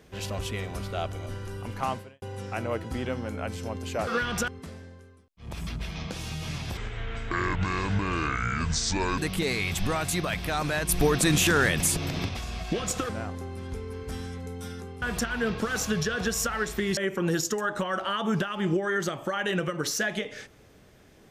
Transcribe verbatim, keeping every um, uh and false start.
I just don't see anyone stopping him. I'm confident. I know I can beat him, and I just want the shot. M M A Inside the Cage, brought to you by Combat Sports Insurance. What's the now? Time to impress the judges. Cyrus Feast from the historic card Abu Dhabi Warriors on Friday, November second.